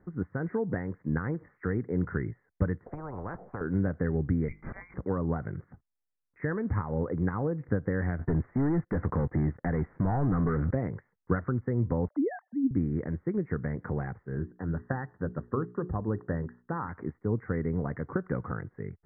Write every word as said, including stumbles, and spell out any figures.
was the central bank's ninth straight increase, but it's feeling less certain that there will be a tenth or eleventh. Chairman Powell acknowledged that there have been serious difficulties at a small number of banks, referencing both the S V B and Signature Bank collapses and the fact that the First Republic Bank stock is still trading like a cryptocurrency.